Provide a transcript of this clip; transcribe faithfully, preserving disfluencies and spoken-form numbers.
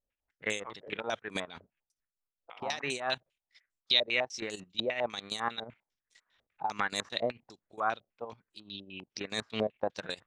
Eh, te tiro la primera. ¿Qué Ajá. harías, qué harías si el día de mañana amaneces en tu cuarto y tienes un extraterrestre?